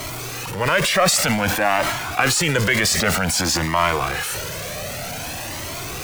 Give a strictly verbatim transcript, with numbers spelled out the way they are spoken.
When I trust him with that, I've seen the biggest differences in my life.